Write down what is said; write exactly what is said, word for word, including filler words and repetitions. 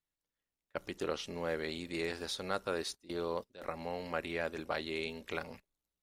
capítulos nueve y diez de Sonata de estío de Ramón María del Valle-Inclán.